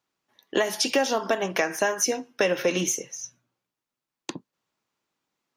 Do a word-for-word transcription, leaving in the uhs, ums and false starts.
Las chicas rompen en cansancio, pero felices.